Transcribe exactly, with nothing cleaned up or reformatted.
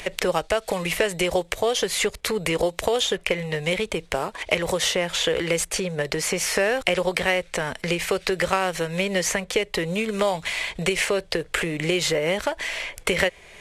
n'acceptera pas qu'on lui fasse des reproches, surtout des reproches qu'elle ne méritait pas. Elle recherche l'estime de ses sœurs, elle regrette les fautes graves mais ne s'inquiète nullement des fautes plus légères. Thérèse